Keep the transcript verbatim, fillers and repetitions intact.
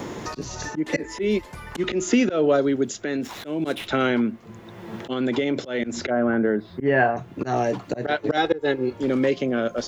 Just, you can see, you can see though why we would spend so much time on the gameplay in Skylanders. Yeah, no, I, I, Ra- rather than you know making a, a